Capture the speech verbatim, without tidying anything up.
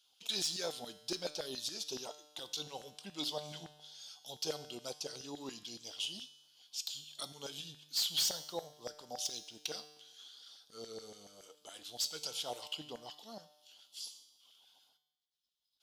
Toutes les I A vont être dématérialisées, c'est-à-dire quand elles n'auront plus besoin de nous en termes de matériaux et d'énergie, ce qui, à mon avis, sous cinq ans, va commencer à être le cas, euh, bah, elles vont se mettre à faire leur truc dans leur coin.